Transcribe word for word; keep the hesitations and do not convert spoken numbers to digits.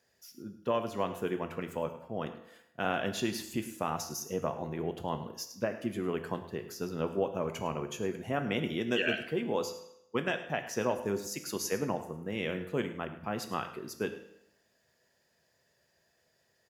Divers run thirty-one twenty-five point, uh, and she's fifth fastest ever on the all-time list. That gives you really context, doesn't it, of what they were trying to achieve and how many. And the, yeah. the key was, when that pack set off, there was six or seven of them there, including maybe pacemakers. But